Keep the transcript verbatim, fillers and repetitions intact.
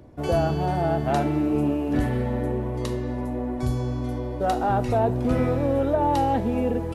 Saat aku lahir